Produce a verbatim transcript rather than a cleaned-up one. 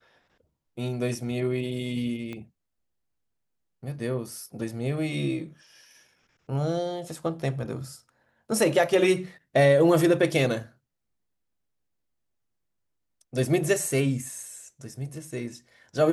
Em dois mil e... Meu Deus, dois mil e... Hum, faz quanto tempo, meu Deus? Não sei, que é aquele é, Uma Vida Pequena. dois mil e dezesseis. dois mil e dezesseis. Já ouviu